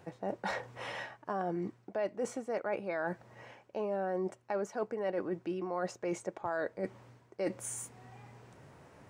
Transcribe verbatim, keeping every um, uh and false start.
with it. um, but this is it right here. And I was hoping that it would be more spaced apart. It, it's